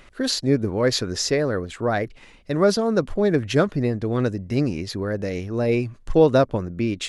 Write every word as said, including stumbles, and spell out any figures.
Chris knew the voice of the sailor was right and was on the point of jumping into one of the dinghies where they lay pulled up on the beach